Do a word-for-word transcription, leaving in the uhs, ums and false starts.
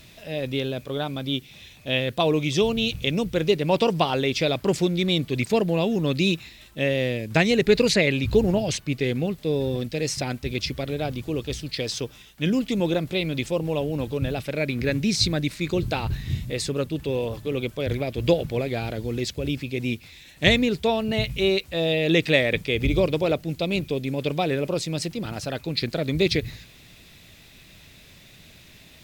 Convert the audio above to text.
eh, del programma di eh, Paolo Ghisoni, e non perdete Motor Valley, cioè l'approfondimento di Formula uno di eh, Daniele Petroselli, con un ospite molto interessante che ci parlerà di quello che è successo nell'ultimo Gran Premio di Formula uno con la Ferrari in grandissima difficoltà, e soprattutto quello che poi è arrivato dopo la gara con le squalifiche di Hamilton e eh, Leclerc. Vi ricordo poi l'appuntamento di Motor Valley della prossima settimana sarà concentrato invece